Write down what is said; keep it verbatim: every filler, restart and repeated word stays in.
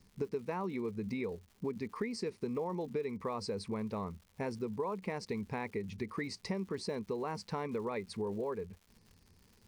that the value of the deal would decrease if the normal bidding process went on, as the broadcasting package decreased ten percent the last time the rights were awarded.